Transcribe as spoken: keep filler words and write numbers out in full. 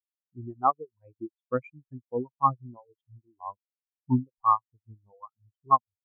In another way, the expression can qualify the knowledge and the love from the past of the knower and lover.